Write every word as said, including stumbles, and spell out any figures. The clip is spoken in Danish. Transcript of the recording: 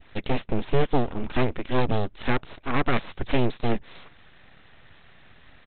at kaste en cirkel omkring begrebet tabt arbejdsfortjeneste.